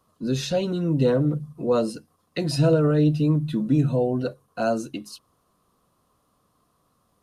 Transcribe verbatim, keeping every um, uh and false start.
The shining dam was exhilarating to behold as it